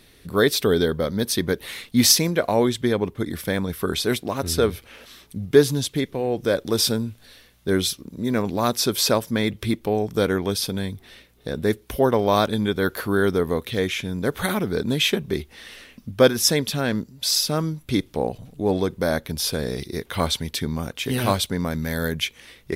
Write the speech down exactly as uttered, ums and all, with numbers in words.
Great story there about Mitzi, but you seem to always be able to put your family first. There's lots mm-hmm. of business people that listen. There's, you know, lots of self-made people that are listening. They've poured a lot into their career, their vocation. They're proud of it, and they should be. But at the same time, some people will look back and say, it cost me too much. It yeah. cost me my marriage. It